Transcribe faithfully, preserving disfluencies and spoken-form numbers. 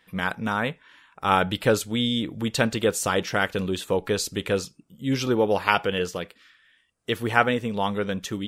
Matt and I, uh, because we, we tend to get sidetracked and lose focus, because usually what will happen is like, if we have anything longer than two